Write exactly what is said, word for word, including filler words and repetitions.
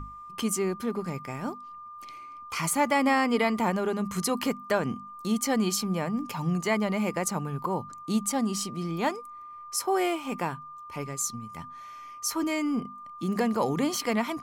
퀴즈 풀고 갈까요? 다사다난이란 단어로는 부족했던 이천이십 년 경자년의 해가 저물고 이천이십일 년 소의 해가 밝았습니다. 소는 인간과 오랜 시간을 함께